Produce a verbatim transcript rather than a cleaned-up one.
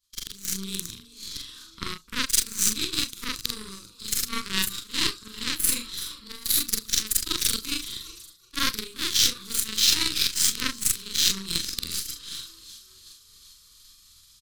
изменений. Изменения просто, несмотря на коррекции, указывают на то, что ты так или иначе возвращаешь себя в настоящий момент. То есть